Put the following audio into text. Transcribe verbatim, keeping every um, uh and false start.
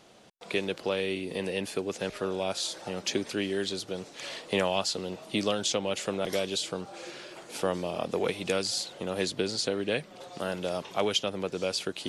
Getting to play in the infield with him for the last, you know, two, three years has been, you know, awesome. And he learns so much from that guy just from from uh, the way he does, you know, his business every day. And uh, I wish nothing but the best for Keith.